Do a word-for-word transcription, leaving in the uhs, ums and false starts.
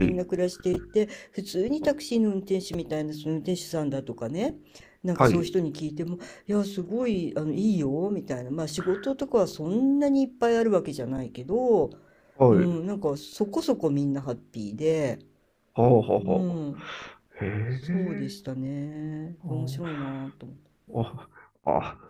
みんな暮らしていて、普通にタクシーの運転手みたいな、その運転手さんだとかね、なんかはい。そういう人に聞いても、いや、すごい、あの、いいよ、みたいな。まあ仕事とかはそんなにいっぱいあるわけじゃないけど、うはい。ん、なんかそこそこみんなハッピーで、はあはあうはあ。ん、へそうでえ。したね。面白いなと思って。あ、あ、